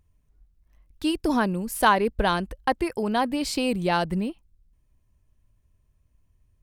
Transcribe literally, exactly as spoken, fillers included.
ਕੀ ਤੁਹਾਨੂੰ ਸਾਰੇ ਪ੍ਰਾਂਤ ਅਤੇ ਉਹਨਾਂ ਦੇ ਸ਼ੇਰ ਯਾਦ ਨੇ?